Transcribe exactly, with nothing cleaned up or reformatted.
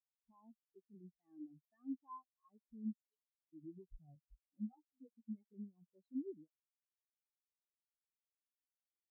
podcast. It can be found on SoundCloud, iTunes, and Google Play. And don't forget to connect with me on social media.